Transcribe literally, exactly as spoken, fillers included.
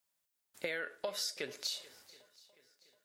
Er oscailt.